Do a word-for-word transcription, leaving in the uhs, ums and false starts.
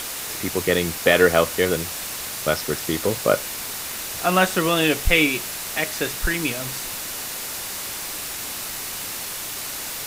to people getting better healthcare than less rich people, but unless they're willing to pay excess premiums.